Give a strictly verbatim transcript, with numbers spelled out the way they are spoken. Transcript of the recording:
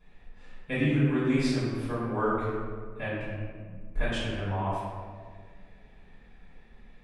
and even release him from work and pension him off.